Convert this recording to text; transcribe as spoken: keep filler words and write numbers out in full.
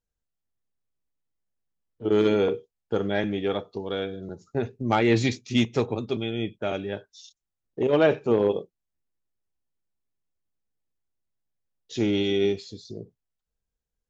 Eh, per me è il miglior attore mai esistito, quantomeno in Italia. E ho letto, sì, sì, sì.